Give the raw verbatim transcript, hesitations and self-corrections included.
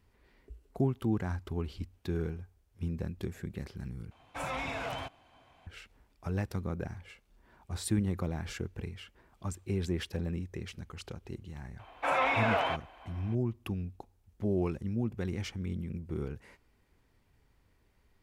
kultúrától, hittől, mindentől függetlenül. A letagadás, a szőnyeg alá söprés, az érzéstelenítésnek a stratégiája. Amikor egy múltunkból, egy múltbeli eseményünkből